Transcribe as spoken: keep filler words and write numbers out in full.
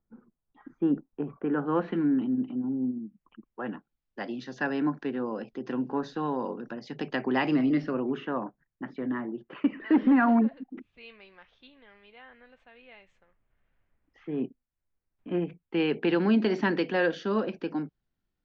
Sí, este, los dos en, en- en un, bueno, Darín ya sabemos, pero este Troncoso me pareció espectacular y me vino ese orgullo nacional, ¿viste? Me aún- Sí, me imagino, mirá, no lo sabía eso. Sí, este, pero muy interesante, claro, yo este,